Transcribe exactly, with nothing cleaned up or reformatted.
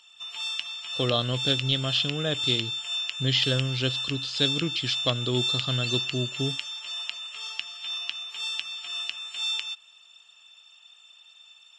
Kolano pewnie ma się lepiej. Myślę, że wkrótce wrócisz pan do ukochanego pułku.